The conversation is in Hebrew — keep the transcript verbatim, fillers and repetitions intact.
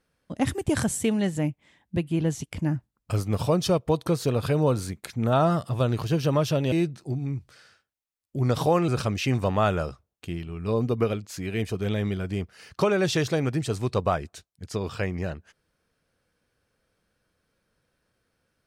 איך מתייחסים לזה בגיל הזקנה? אז נכון שהפודקאסט שלכם הוא על זקנה, אבל אני חושב שמה שאני אגיד, הוא, הוא נכון, זה חמישים ומעלה, כאילו, לא מדבר על צעירים שעוד אין להם ילדים. כל אלה שיש להם ילדים שעזבו את הבית, לצורך העניין.